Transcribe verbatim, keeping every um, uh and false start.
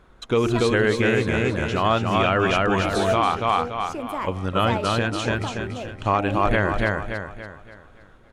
Scotus Erigene, John the Irish-born Scot of the ninth century, taught in Paris.